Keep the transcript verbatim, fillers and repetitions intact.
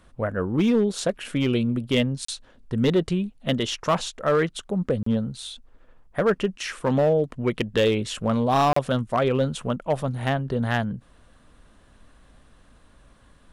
Where the real sex feeling begins, timidity and distrust are its companions. Heritage from old wicked days, when love and violence went often hand in hand.